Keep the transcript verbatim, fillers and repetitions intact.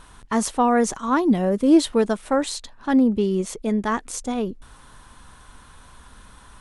As far as I know, these were the first honeybees in that state.